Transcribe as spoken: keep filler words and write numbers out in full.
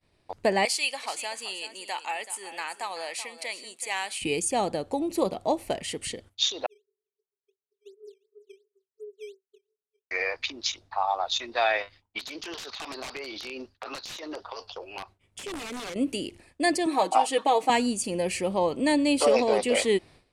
本来是一个好消息，你的儿子拿到了深圳一家学校的工作的 offer， 是不是？是的，聘请他了，现在已经就是他们那边已经跟他签了合同了。去年年底，那正好就是爆发疫情的时候，啊、那那时候就是